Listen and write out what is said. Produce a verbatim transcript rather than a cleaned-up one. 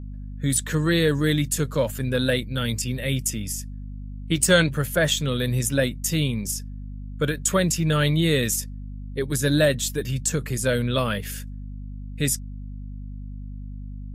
whose career really took off in the late nineteen eighties. He turned professional in his late teens, but at twenty-nine years, it was alleged that he took his own life. His